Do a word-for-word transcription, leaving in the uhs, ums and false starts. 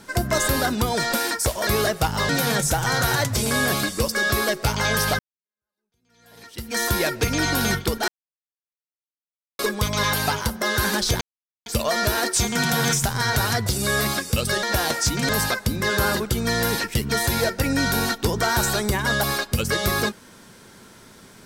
Vou passando a mão, só de levar minha saradinha que gosta de levar uns tapas. Chega se abrindo toda, toma uma lapada na rachada. Só gatinha saradinha que gosta de gatinha, uns tapinhas na bundinha. Chega se abrindo toda assanhada, gosta de